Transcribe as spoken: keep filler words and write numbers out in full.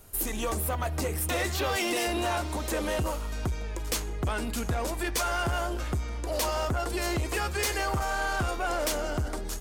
Silionsa matext echo inena kutemerwa bantu da uvipanga wababye ibyo bine waba